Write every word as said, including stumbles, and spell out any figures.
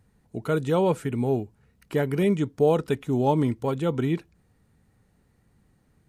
O cardeal afirmou que a grande porta que o homem pode abrir